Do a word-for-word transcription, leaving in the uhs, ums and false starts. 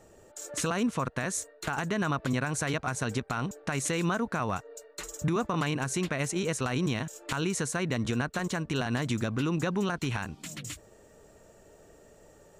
Selain Fortes, tak ada nama penyerang sayap asal Jepang, Taisei Marukawa. Dua pemain asing P S I S lainnya, Ali Sesai dan Jonathan Cantilana juga belum gabung latihan.